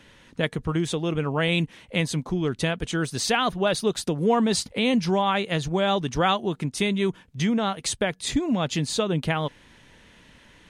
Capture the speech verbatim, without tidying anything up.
that could produce a little bit of rain and some cooler temperatures. The southwest looks the warmest and dry as well. The drought will continue. Do not expect too much in Southern California.